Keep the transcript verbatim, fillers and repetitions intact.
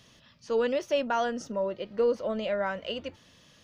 So when we say balance mode, it goes only around eighty